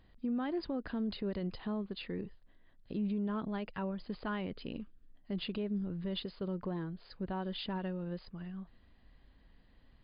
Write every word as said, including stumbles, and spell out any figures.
You might as well come to it and tell the truth, that you do not like our society." And she gave him a vicious little glance, without a shadow of a smile.